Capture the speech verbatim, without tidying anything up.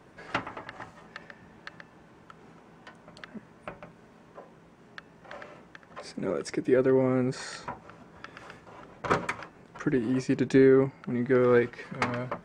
So now let's get the other ones. Pretty easy to do when you go like uh,